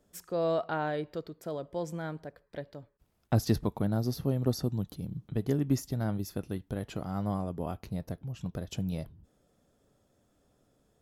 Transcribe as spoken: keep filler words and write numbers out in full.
aj to tu celé poznám, tak preto. A ste spokojná so svojím rozhodnutím? Vedeli by ste nám vysvetliť, prečo áno, alebo ak nie, tak možno prečo nie?